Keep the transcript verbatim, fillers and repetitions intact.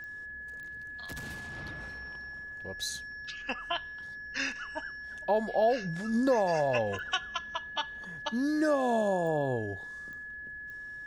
Whoops. Oh, oh, no! No!